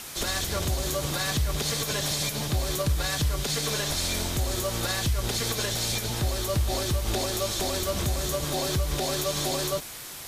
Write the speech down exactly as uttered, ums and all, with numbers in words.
Mash 'em, boy, love mash 'em, sick of it at you, boy, love mash 'em, sick of it at you, boy, love mash 'em, sick of it at you, boy, love, boy, love, boy, love, boy, love, boy, love, boy, love, boy, love, boy, love.